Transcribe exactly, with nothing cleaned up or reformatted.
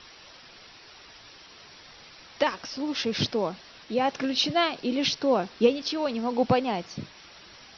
Так, слушай, что? Я отключена или что? Я ничего не могу понять.